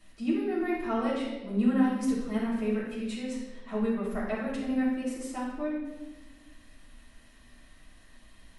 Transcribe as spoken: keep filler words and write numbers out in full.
Do you remember in college, when you and I used to plan our favorite futures, how we were forever turning our faces southward?